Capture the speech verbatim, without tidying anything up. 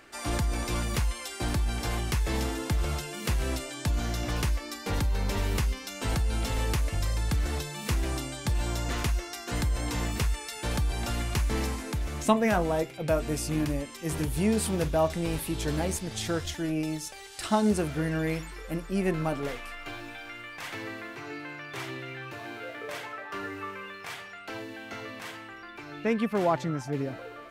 Something I like about this unit is the views from the balcony feature nice mature trees, tons of greenery, and even Mud Lake. Thank you for watching this video.